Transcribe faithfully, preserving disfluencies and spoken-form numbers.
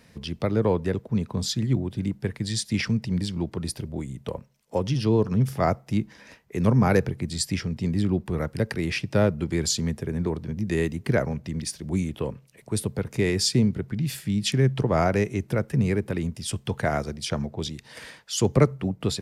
Oggi parlerò di alcuni consigli utili per chi gestisce un team di sviluppo distribuito. Oggigiorno, infatti, è normale per chi gestisce un team di sviluppo in rapida crescita doversi mettere nell'ordine di idee di creare un team distribuito. E questo perché è sempre più difficile trovare e trattenere talenti sotto casa, diciamo così, soprattutto se